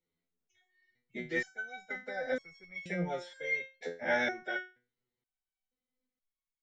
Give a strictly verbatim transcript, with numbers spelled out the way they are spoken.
He discovers that the assassination was faked and that